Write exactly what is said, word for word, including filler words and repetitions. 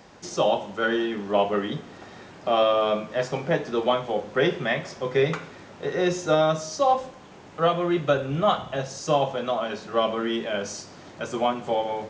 soft, very rubbery, um, as compared to the one for Brave Max. Okay, it is uh, soft, rubbery, but not as soft and not as rubbery as as the one for